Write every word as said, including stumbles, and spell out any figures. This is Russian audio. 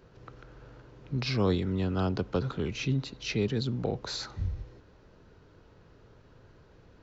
джой мне надо подключить через бокс